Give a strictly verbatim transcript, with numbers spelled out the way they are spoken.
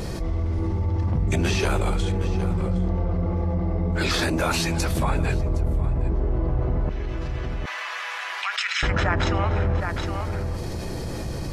In the shadows. He'll send us in to find them. Six actual, actual.